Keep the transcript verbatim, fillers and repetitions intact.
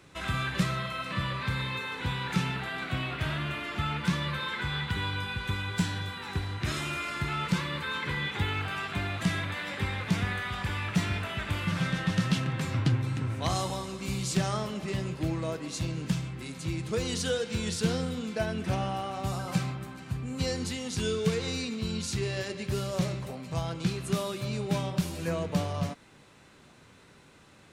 的信以及褪色的圣诞卡，年轻时为你写的歌，恐怕你早已忘了吧。